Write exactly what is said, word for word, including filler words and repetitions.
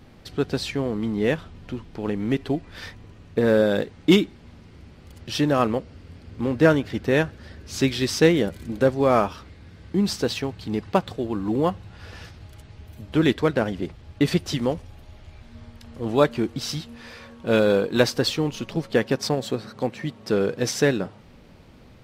exploitation minière, tout pour les métaux. Euh, et généralement, mon dernier critère, c'est que j'essaye d'avoir une station qui n'est pas trop loin de l'étoile d'arrivée. Effectivement, on voit que ici, euh, la station ne se trouve qu'à quatre cent cinquante-huit euh, S L